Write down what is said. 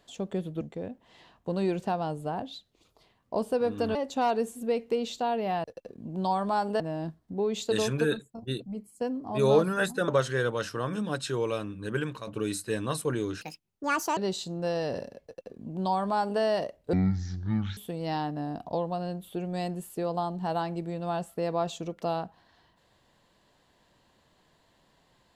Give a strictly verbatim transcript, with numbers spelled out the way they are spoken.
Çok kötü çünkü. Bunu yürütemezler. O sebepten Hmm. öyle çaresiz bekleyişler yani. Normalde hani bu işte E şimdi doktorası bir, bitsin bir o ondan sonra. üniversite mi başka yere başvuramıyor mu açığı olan ne bileyim kadro isteyen nasıl oluyor o iş? Ya şöyle Öyle şimdi normalde özgürsün yani. Orman Endüstri Mühendisliği olan herhangi bir üniversiteye başvurup da